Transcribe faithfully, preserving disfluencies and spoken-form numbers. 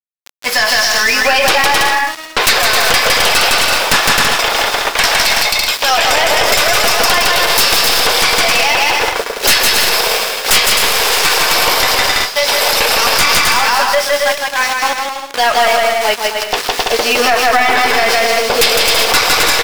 It's a three-way path. So it looks like this is like that way, like, like, if you have friends, you guys